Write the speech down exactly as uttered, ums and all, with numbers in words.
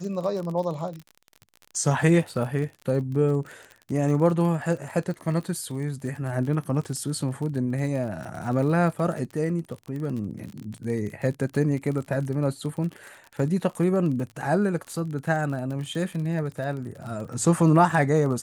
عايزين نغير من الوضع الحالي. صحيح صحيح. طيب آه، يعني برضه ح- حتة قناة السويس دي، احنا عندنا قناة السويس المفروض ان هي عمل لها فرع تاني تقريبا، يعني زي حتة تانية كده تعدي منها السفن. فدي تقريبا بتعلي الاقتصاد بتاعنا. انا مش شايف ان هي بتعلي، آه، سفن رايحة جاية بس.